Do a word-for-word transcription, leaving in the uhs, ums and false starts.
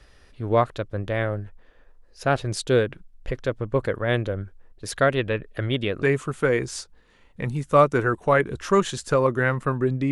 He walked up and down, sat and stood, picked up a book at random, discarded it immediately. Day for face, and he thought that her quite atrocious telegram from Brindisi